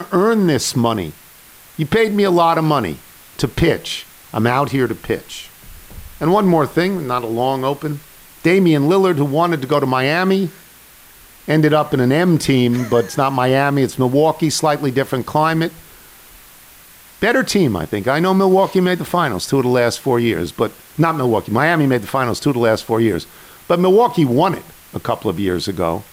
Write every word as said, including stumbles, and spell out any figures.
earn this money. You paid me a lot of money to pitch. I'm out here to pitch. And one more thing, not a long open. Damian Lillard, who wanted to go to Miami, ended up in an M team, but it's not Miami, it's Milwaukee, slightly different climate. Better team, I think. I know Milwaukee made the finals two of the last four years, but not Milwaukee. Miami made the finals two of the last four years. But Milwaukee won it a couple of years ago.